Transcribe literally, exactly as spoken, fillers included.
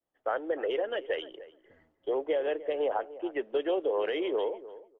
स्थान में नहीं रहना चाहिए, क्योंकि अगर कहीं हक की जिद्दोजहद हो रही हो